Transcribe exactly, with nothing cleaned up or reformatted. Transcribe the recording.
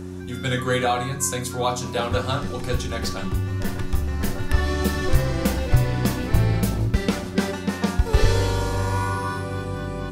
You've been a great audience. Thanks for watching Down to Hunt. We'll catch you next time.